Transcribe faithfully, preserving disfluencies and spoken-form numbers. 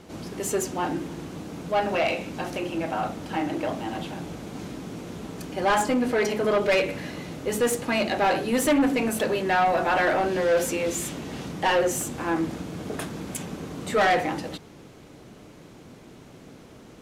So this is one, one way of thinking about time and guilt management. Okay, last thing before we take a little break is this point about using the things that we know about our own neuroses as um, to our advantage.